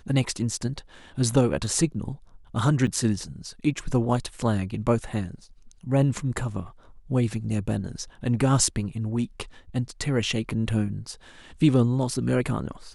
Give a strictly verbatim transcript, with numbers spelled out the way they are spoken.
The next instant, as though at a signal, a hundred citizens, each with a white flag in both hands, ran from cover, waving their banners and gasping in weak and terror-shaken tones, "Viva los Americanos!"